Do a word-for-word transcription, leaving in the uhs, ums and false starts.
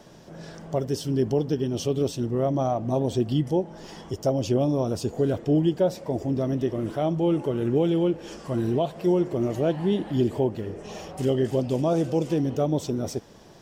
Aparte es un deporte que nosotros en el programa Vamos Equipo estamos llevando a las escuelas públicas conjuntamente con el handball, con el voleibol, con el básquetbol, con el rugby y el hockey. Creo que cuanto más deporte metamos en las escuelas,